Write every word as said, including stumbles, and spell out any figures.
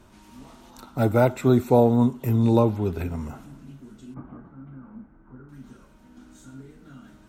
I've actually fallen in love with him.